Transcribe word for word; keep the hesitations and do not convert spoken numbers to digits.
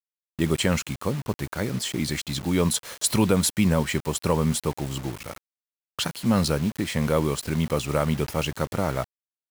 Jego ciężki koń, potykając się i ześlizgując, z trudem wspinał się po stromym stoku wzgórza. Krzaki manzanity sięgały ostrymi pazurami do twarzy kaprala,